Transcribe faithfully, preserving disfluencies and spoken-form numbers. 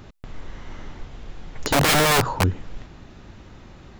тири нахуй